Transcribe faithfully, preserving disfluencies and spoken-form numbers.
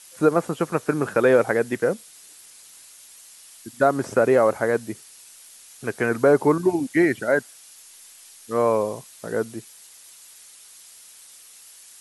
زي مثلا شفنا في فيلم الخلية والحاجات دي، فاهم؟ الدعم السريع والحاجات دي. لكن الباقي كله جيش عادي. اه الحاجات دي.